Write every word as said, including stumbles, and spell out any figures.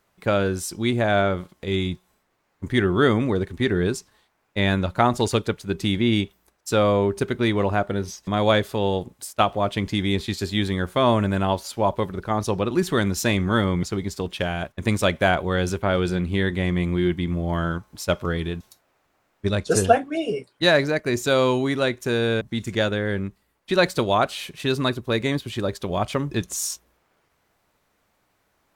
because we have a computer room where the computer is, and the console's hooked up to the T V. So typically what'll happen is my wife will stop watching T V and she's just using her phone, and then I'll swap over to the console, but at least we're in the same room so we can still chat and things like that. Whereas if I was in here gaming, we would be more separated. We like just to, like me. Yeah, exactly. So we like to be together, and she likes to watch. She doesn't like to play games, but she likes to watch them. It's